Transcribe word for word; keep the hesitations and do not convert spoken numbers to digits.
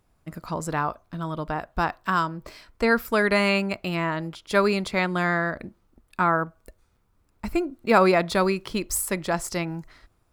Monica calls it out in a little bit, but um, they're flirting, and Joey and Chandler are, I think, oh yeah, Joey keeps suggesting